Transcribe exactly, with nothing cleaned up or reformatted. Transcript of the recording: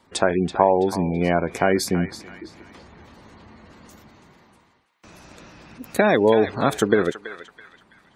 rotating poles in the outer casing. Okay, well, after a bit of a